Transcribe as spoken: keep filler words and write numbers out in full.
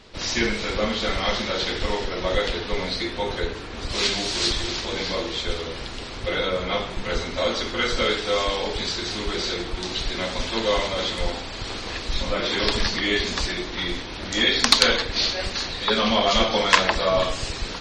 Sjednica je zamišljena na način da će prvo predlagatelj Domovinski pokret, gospodin Vuković i gospodin Babić, pre, na prezentaciju predstaviti, a općinske službe se uključiti nakon toga, onda ćemo, onda će i općinski vijećnici i vijećnice. Jedna mala napomena za